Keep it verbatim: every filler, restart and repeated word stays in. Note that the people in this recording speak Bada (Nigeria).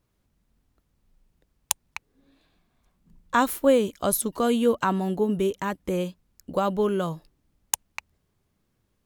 Afue osuko yo amongombe ate guabolo.